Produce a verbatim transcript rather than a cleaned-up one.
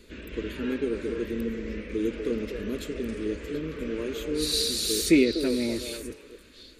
Corríjame, pero creo que tiene un proyecto en Los Camachos de ampliación, ¿cómo va eso? Sí, estamos...